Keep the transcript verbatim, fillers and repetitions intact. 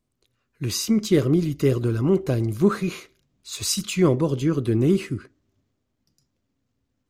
Le cimetière militaire de la montagne Wuchich se situe en bordure de Neihu.